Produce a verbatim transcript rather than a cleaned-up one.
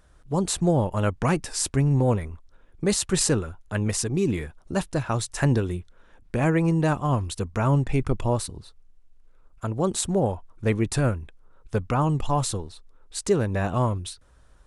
Once more on a bright spring morning, Miss Priscilla and Miss Amelia left the house tenderly, bearing in their arms the brown paper parcels. And once more they returned, the brown parcels still in their arms.